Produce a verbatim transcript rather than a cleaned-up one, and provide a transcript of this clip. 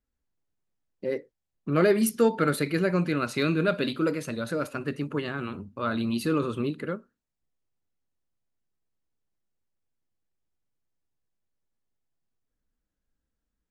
Eh, no la he visto, pero sé que es la continuación de una película que salió hace bastante tiempo ya, ¿no? O al inicio de los dos mil, creo.